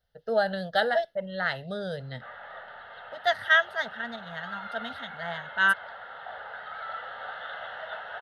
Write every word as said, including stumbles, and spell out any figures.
ตัวหนึ่งก็เลยเป็นหลายหมื่นน่ะอุ๊ยแต่ข้ามสายพันธุ์อย่างเงี้ยน้องจะไม่แข็งแรงเปล่า